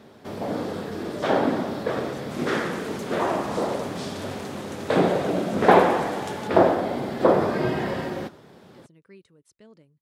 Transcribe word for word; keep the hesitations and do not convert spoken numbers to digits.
Doesn't agree to its building.